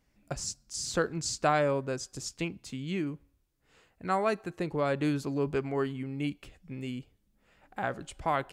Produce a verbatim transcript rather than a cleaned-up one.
a certain style that's distinct to you. And I like to think what I do is a little bit more unique than the average podcast.